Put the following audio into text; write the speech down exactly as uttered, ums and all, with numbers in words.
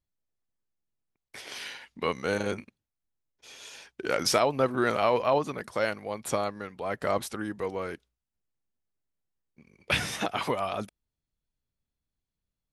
But man, yeah, so I was never in. I, I was in a clan one time in Black Ops three, but like, well,